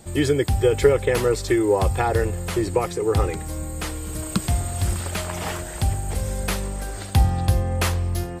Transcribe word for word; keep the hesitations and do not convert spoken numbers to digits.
using the, the trail cameras to uh, pattern these bucks that we're hunting.